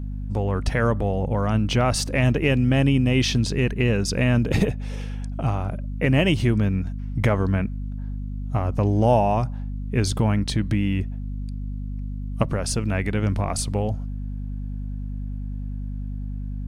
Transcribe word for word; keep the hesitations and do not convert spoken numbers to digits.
or terrible or unjust, and in many nations it is. And uh, in any human government, uh, the law is going to be oppressive, negative, impossible.